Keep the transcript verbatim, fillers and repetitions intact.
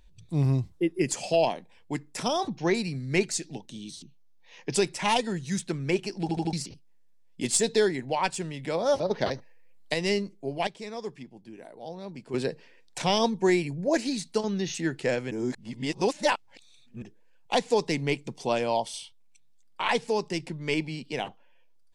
Mm-hmm. It, it's hard. With Tom Brady makes it look easy. It's like Tiger used to make it look easy. You'd sit there, you'd watch him, you'd go, oh, okay. And then, well, why can't other people do that? Well, no, because it, Tom Brady, what he's done this year, Kevin, I thought they'd make the playoffs. I thought they could maybe, you know,